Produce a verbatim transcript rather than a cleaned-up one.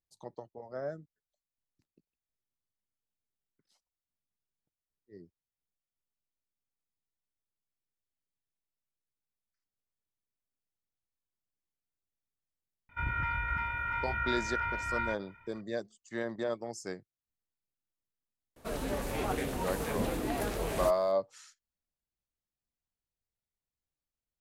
contemporaine. Et, ton plaisir personnel, t'aimes bien, tu aimes bien danser. D'accord. Bah,